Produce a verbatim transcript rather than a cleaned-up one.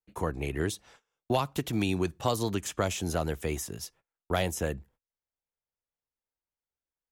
coordinators, walked to me with puzzled expressions on their faces. Ryan said,